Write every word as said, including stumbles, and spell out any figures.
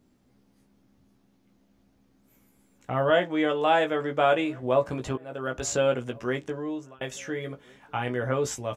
All right, we are live, everybody. Welcome to another episode of the Break the Rules live stream. I'm your host, Love